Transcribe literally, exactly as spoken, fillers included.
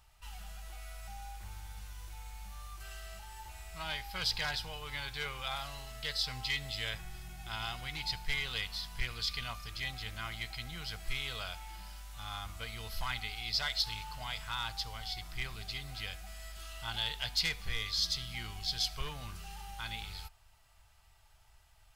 Right, first guys, what we're going to do, I'll get some ginger. Uh, we need to peel it, peel the skin off the ginger. Now you can use a peeler, um, but you'll find it is actually quite hard to actually peel the ginger. And a, a tip is to use a spoon, and it is